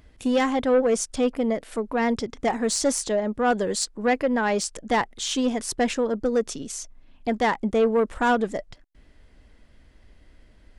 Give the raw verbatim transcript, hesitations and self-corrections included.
Tia had always taken it for granted that her sister and brothers recognized that she had special abilities and that they were proud of it.